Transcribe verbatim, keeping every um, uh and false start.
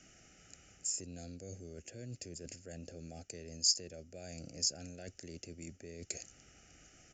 The number who return to the rental market instead of buying is unlikely to be big.